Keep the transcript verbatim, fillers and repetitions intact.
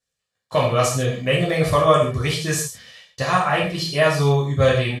Komm, du hast eine Menge, Menge Follower, du berichtest da eigentlich eher so über den